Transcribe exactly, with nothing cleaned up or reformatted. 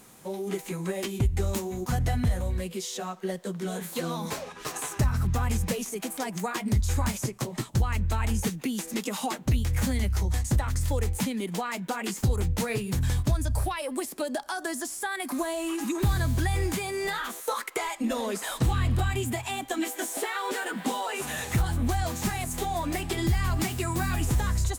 Hold if you're ready to go. Cut that metal, make it sharp, let the blood flow. Yo, stock body's basic, it's like riding a tricycle. Wide body's a beast, make your heart beat clinical. Stock's for the timid, wide body's for the brave. One's a quiet whisper, the other's a sonic wave. You wanna blend in? Nah, fuck that noise. Wide body's the anthem, it's the sound of the boys. Cut well, transform, make it loud, make it rowdy. Stock's just